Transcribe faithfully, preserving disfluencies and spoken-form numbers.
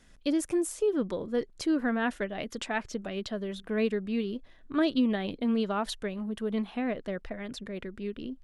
It is conceivable that two hermaphrodites attracted by each other's greater beauty might unite and leave offspring which would inherit their parents' greater beauty.